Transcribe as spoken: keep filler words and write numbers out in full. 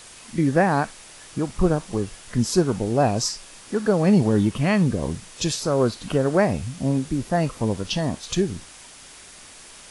Do that, you'll put up with considerable less. You'll go anywhere you can go, just so as to get away, and be thankful of the chance, too.